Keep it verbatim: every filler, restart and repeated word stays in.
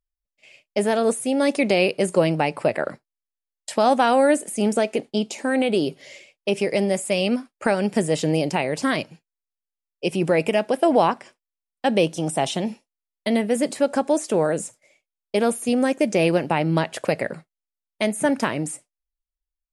is that it'll seem like your day is going by quicker. twelve hours seems like an eternity if you're in the same prone position the entire time. If you break it up with a walk, a baking session, and a visit to a couple stores, it'll seem like the day went by much quicker. And sometimes